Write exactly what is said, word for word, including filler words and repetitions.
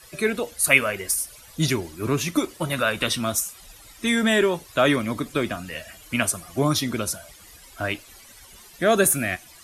いけると幸いです。以上よろしくお願いいたします。っていうメールを太陽に送っといたんで、皆様ご安心ください。はい。ではですね、